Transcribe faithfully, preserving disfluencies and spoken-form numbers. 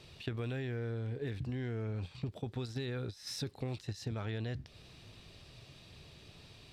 Pied Bonneuil euh, est venu euh, nous proposer euh, ce conte et ces marionnettes.